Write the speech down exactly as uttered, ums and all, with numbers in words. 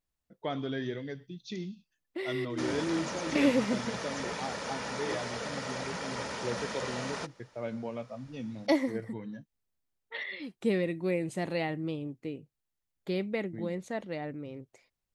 cuando le dieron el pichín al novio de Luisa y supuestamente a, a Andrea, Luisa metiendo con los cohetes corriendo porque estaba en bola también, ¿no? Qué vergüenza. Qué vergüenza realmente. Qué Sí. vergüenza realmente.